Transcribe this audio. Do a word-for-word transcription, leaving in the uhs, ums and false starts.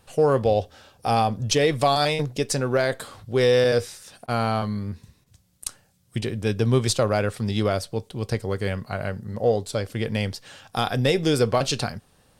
horrible. Um, Jay Vine gets in a wreck with um, we the, the movie star writer from the U S. We'll we'll take a look at him. I, I'm old, so I forget names. Uh, and they lose a bunch of time.